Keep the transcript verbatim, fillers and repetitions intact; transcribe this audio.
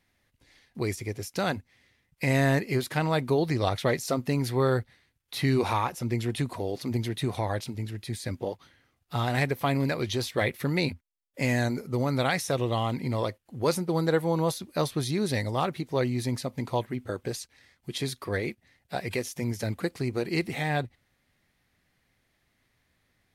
ways to get this done. And it was kind of like Goldilocks, right? Some things were too hot, some things were too cold, some things were too hard, some things were too simple. Uh, and I had to find one that was just right for me. And the one that I settled on, you know, like wasn't the one that everyone else, else was using. A lot of people are using something called Repurpose, which is great. Uh, it gets things done quickly, but it had